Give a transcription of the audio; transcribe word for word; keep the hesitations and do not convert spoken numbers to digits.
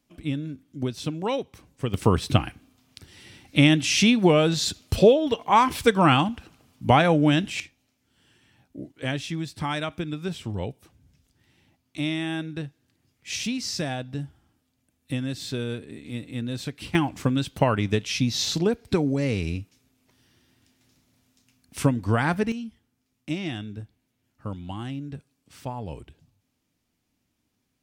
in with some rope for the first time. And she was pulled off the ground by a winch as she was tied up into this rope. And she said in this uh, in, in this account from this party that she slipped away from gravity and her mind followed.